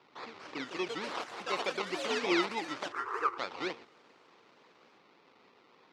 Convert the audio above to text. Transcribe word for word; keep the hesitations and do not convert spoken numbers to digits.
Tem produto que vai ficar dentro do seu euro. Quer fazer?